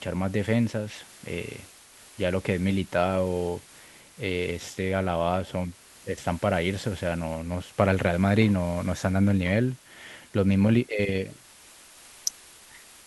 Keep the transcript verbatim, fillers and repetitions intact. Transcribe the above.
echar más defensas. Eh, ya lo que es Militao, eh, este Alaba son, están para irse, o sea, no, no para el Real Madrid no, no están dando el nivel. Los mismos, li- eh,